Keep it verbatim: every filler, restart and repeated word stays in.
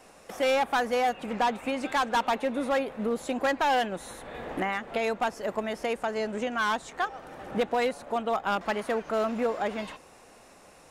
Comecei a fazer atividade física a partir dos, dos cinquenta anos, né? Que aí eu, passei, eu comecei fazendo ginástica, depois quando apareceu o câmbio, a gente